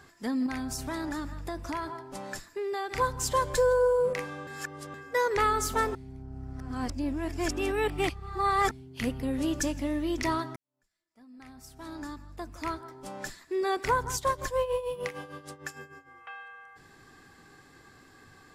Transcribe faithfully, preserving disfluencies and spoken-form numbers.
The mouse ran up the clock. The clock struck two. The mouse ran. Hickory dickory dock. The mouse ran up the clock. The clock struck three.